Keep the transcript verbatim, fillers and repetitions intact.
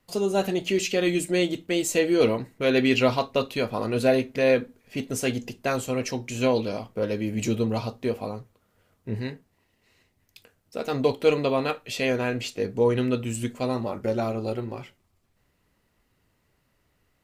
Haftada zaten iki üç kere yüzmeye gitmeyi seviyorum. Böyle bir rahatlatıyor falan. Özellikle fitness'a gittikten sonra çok güzel oluyor. Böyle bir vücudum rahatlıyor falan. Hı hı. Zaten doktorum da bana şey önermişti. Boynumda düzlük falan var. Bel ağrılarım var.